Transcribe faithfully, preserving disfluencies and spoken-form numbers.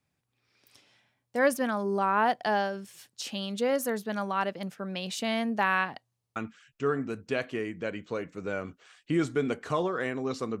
There's been a lot of changes. There's been a lot of information that during the decade that he played for them. He has been the color analyst on the